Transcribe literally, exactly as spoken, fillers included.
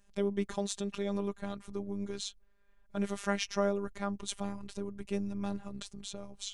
They would be constantly on the lookout for the Woongas, and if a fresh trail or a camp was found, they would begin the manhunt themselves.